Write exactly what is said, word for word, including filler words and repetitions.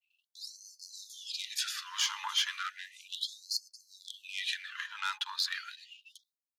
یه تو فروش ماشین داره، یکی نمیدونن توضیح بده.